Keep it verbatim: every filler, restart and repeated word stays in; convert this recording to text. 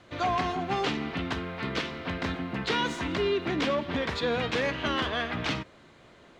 Go, just leaving your picture behind.